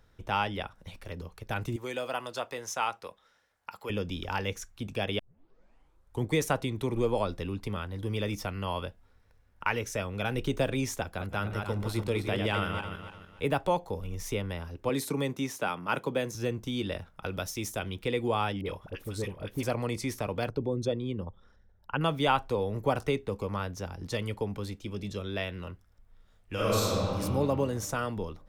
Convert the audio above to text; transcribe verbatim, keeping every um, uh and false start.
Italia, e credo che tanti di voi lo avranno già pensato, a quello di Alex Kidgarian, con cui è stato in tour due volte, l'ultima nel duemiladiciannove. Alex è un grande chitarrista, cantante e compositore italiano, e da poco, insieme al polistrumentista Marco Benz Gentile, al bassista Michele Guaglio, al fisarmonicista Roberto Bongianino, hanno avviato un quartetto che omaggia il genio compositivo di John Lennon. Loro sono gli Small Double Ensemble,